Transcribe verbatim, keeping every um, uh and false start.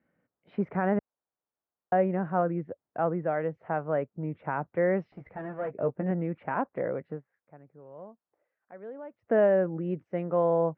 she's kind of, uh, you know how these all these artists have like new chapters. She's kind of like opened a new chapter, which is kind of cool. I really liked the lead single